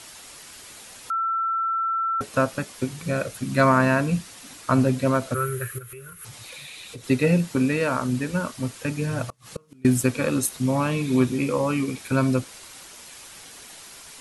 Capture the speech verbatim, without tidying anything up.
بتاعتك في الج- في الجامعة يعني. عندك جامعة حلوان اللي احنا فيها. اتجاه الكلية عندنا متجهة أكتر للذكاء الاصطناعي وال إيه آي والكلام ده.